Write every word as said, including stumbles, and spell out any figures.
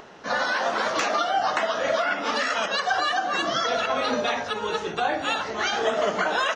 Going back towards the boat.